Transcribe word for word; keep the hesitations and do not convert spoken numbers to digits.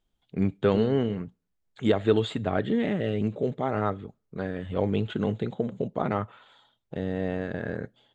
Então, e a velocidade é incomparável, né? Realmente não tem como comparar. É,